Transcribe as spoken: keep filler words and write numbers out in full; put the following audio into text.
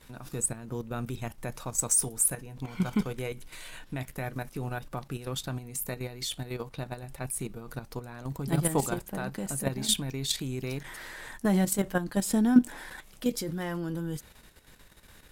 A közelmúltban vihetted haza, szó szerint mondtad, hogy egy megtermett jó nagy papírost, a miniszteri elismerő oklevelet, hát szívből gratulálunk, hogy fogadtad az elismerés hírét. Nagyon szépen köszönöm. Kicsit megmondom, hogy